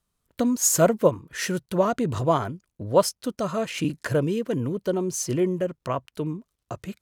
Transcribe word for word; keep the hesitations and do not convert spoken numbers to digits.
तं सर्वं श्रुत्वापि भवान् वस्तुतः शीघ्रमेव नूतनं सिलिण्डर् प्राप्तुम् अपेक्षते?